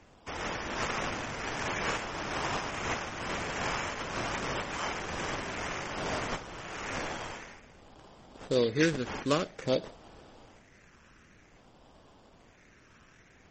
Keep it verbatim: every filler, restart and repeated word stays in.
So here's a slot cut.